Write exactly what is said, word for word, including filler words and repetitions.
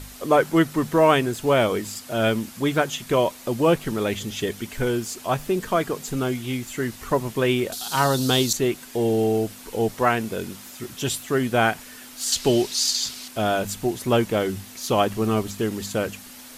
like with, with Brian as well, is um, we've actually got a working relationship because I think I got to know you through probably Aaron Mazik or or Brandon, th- just through that sports uh, sports logo side when I was doing research